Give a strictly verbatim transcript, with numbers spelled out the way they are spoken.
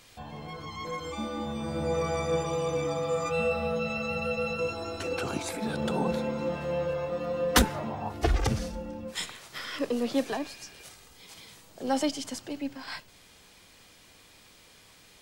Du riechst wie der Tod. Wenn du hier bleibst, dann lasse ich dich das Baby behalten.